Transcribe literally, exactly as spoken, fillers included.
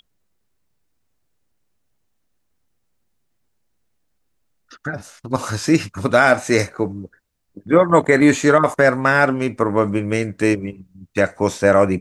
Ma sì, può darsi, ecco. Il giorno che riuscirò a fermarmi, probabilmente mi, ci accosterò di